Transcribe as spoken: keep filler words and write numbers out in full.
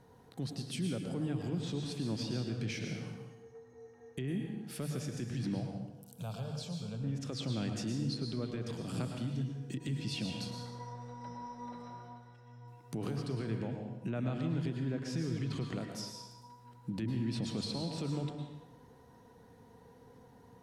constitue la première ressource financière des pêcheurs. Et, face à cet épuisement, la réaction de l'administration maritime se doit d'être rapide et efficiente. Pour restaurer les bancs, la marine réduit l'accès aux huîtres plates. Dès mille huit cent soixante, seulement